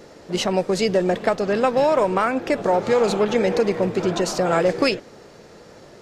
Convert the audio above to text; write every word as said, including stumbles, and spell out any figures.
diciamo così, del mercato del lavoro, ma anche proprio lo svolgimento di compiti gestionali. A cui